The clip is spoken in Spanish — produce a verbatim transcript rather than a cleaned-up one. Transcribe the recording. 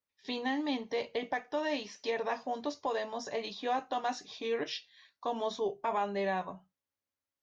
Finalmente, el pacto de izquierda Juntos Podemos eligió a Thomas Hirsch como su abanderado.